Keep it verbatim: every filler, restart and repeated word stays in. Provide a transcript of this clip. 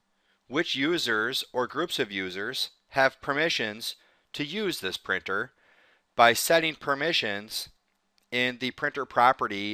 which users or groups of users have permissions to use this printer by setting permissions in the printer property